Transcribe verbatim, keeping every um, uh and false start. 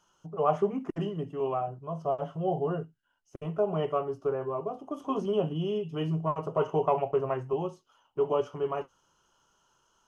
Eu acho um crime aquilo lá. Nossa, eu acho um horror. Sem tamanho aquela mistura. Eu gosto do cuscuzinho ali. De vez em quando você pode colocar alguma coisa mais doce. Eu gosto de comer mais